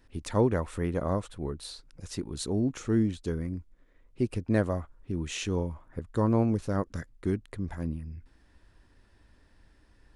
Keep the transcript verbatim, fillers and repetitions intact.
He told Elfrida afterwards that it was all True's doing. He could never, he was sure, have gone on without that good companion.